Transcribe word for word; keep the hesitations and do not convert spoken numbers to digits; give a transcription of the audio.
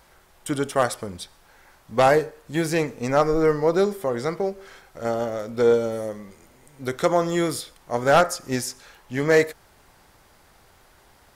to the trace point by using in another model, for example, uh, the, the common use of that is you make